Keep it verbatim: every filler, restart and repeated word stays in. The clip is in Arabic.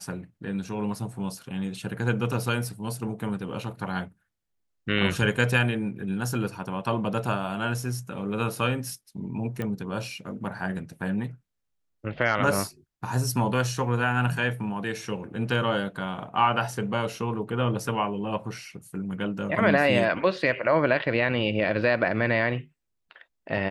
لي لان شغله مثلا في مصر، يعني شركات الداتا ساينس في مصر ممكن ما تبقاش اكتر حاجه، او امم. شركات يعني الناس اللي هتبقى طالبه داتا اناليسيست او داتا ساينس ممكن ما تبقاش اكبر حاجه، انت فاهمني. فعلا اه. بس حاسس موضوع الشغل ده، يعني انا خايف من مواضيع الشغل. انت ايه رايك، اقعد احسب بقى الشغل وكده ولا اسيبه على الله واخش في المجال ده يا عم واكمل لا، فيه؟ يا بص، هي في الاول وفي الاخر يعني هي ارزاق بامانه يعني.